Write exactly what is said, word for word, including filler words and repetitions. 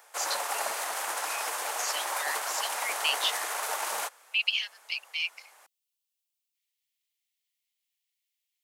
Somewhere, somewhere in nature. Maybe have a picnic.